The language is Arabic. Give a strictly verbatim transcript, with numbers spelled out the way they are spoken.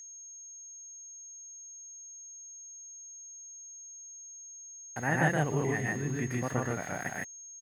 انا عايز اقول يعني بيتفرج